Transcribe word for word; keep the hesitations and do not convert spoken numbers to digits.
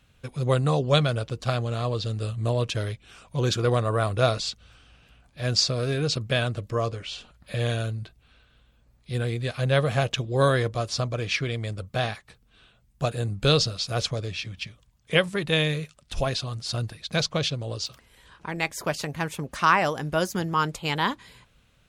There were no women at the time when I was in the military, or at least they weren't around us. And so it is a band of brothers. And, you know, I never had to worry about somebody shooting me in the back. But in business, that's where they shoot you. Every day, twice on Sundays. Next question, Melissa. Our next question comes from Kyle in Bozeman, Montana.